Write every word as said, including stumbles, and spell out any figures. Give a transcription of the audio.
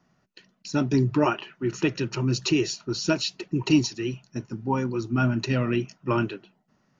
Something bright reflected from his chest with such intensity that the boy was momentarily blinded.